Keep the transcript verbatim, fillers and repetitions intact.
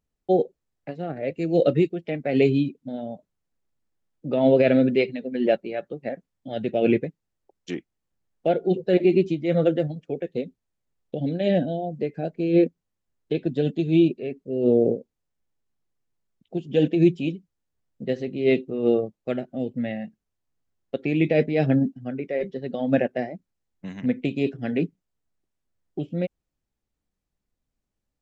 तो ऐसा है कि वो अभी कुछ टाइम पहले ही गांव वगैरह में भी देखने को मिल जाती है अब तो, खैर अ, दीपावली पे। जी। पर उस तरीके की चीजें मतलब जब हम छोटे थे तो हमने अ, देखा कि एक जलती हुई एक अ, कुछ जलती हुई चीज, जैसे कि एक अ, कड़ा उसमें पतीली टाइप या हं- हांडी टाइप जैसे गांव में रहता है, हम्म। मिट्टी की एक हांडी, उसमें